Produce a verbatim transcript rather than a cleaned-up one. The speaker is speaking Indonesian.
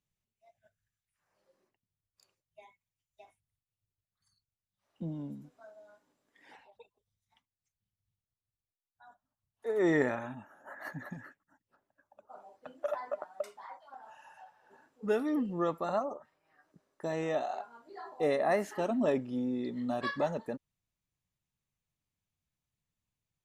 Hmm. Iya, tapi beberapa hal kayak A I sekarang lagi menarik banget kan.